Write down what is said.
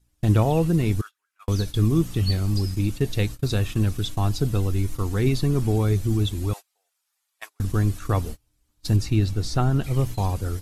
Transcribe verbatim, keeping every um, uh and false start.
and all the neighbors would know that to move to him would be to take possession of responsibility for raising a boy who is willful and would bring trouble, since he is the son of a father